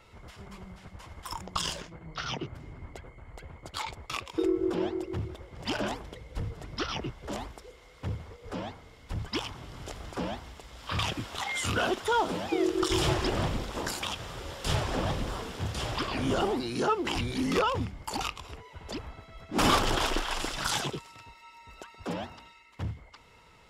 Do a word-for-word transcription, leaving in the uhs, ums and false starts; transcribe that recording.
Yum, yum, yum.